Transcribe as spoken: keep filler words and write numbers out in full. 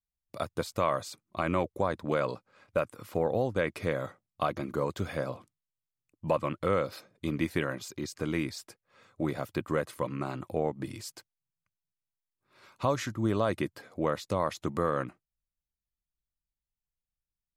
At the stars, I know quite well that for all they care, I can go to hell. But on earth, indifference is the least we have to dread from man or beast. How should we like it were stars to burn?